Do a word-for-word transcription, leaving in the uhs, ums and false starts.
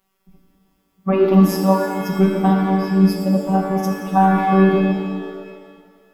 Breathing slow is a group of animals used for the purpose of planned breathing.